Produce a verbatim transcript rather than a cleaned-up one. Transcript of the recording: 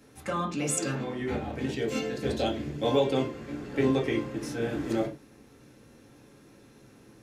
Guard Lister. Oh, you uh, finish you this, this time. Well, well done. Feel lucky. It's uh, you know.